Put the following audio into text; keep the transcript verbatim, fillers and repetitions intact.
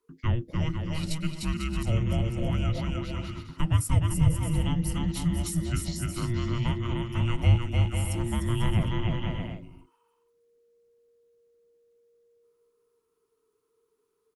Yok yok yok hiç gitmediğimiz Alman falan yaşamış. Ya ben sana ben sana sorarım senin için nasıl geçti? Sende neler neler ya da ya da sende neler neler.